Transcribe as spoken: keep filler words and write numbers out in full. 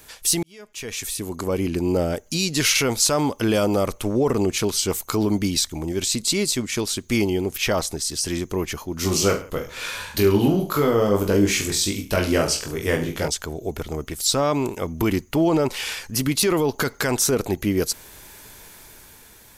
В семье чаще всего говорили на идише. Сам Леонард Уоррен учился в Колумбийском университете, учился пению, ну, в частности, среди прочих, у Джузеппе де Лука, выдающегося итальянского и американского оперного певца, баритона. Дебютировал как концертный певец